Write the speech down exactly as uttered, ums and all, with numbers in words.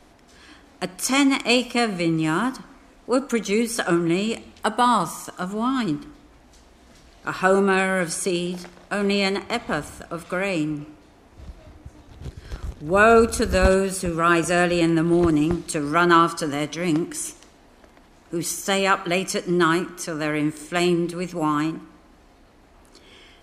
A ten-acre vineyard would produce only a bath of wine, a homer of seed only an epoth of grain. Woe to those who rise early in the morning to run after their drinks, who stay up late at night till they're inflamed with wine.